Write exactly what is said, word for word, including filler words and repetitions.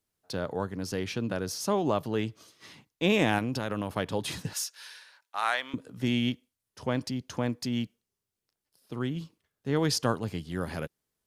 uh, organization that is so lovely. And I don't know if I told you this, I'm the twenty twenty-three. They always start like a year ahead of